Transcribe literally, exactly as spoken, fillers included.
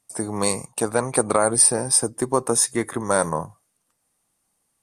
στιγμή και δεν κεντράρισε σε τίποτα συγκεκριμένο.